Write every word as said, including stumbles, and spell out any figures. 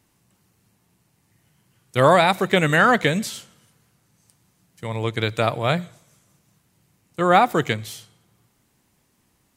There are African Americans, if you want to look at it that way. There are Africans.